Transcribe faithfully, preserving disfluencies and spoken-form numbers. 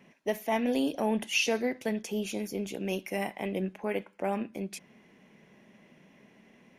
The family owned sugar plantations in Jamaica and imported rum into